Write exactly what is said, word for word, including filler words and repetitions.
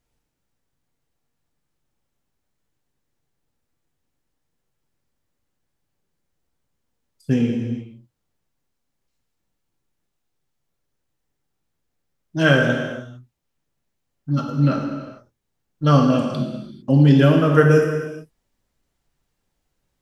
Sim. É, não, não, não, não. Um milhão, na verdade.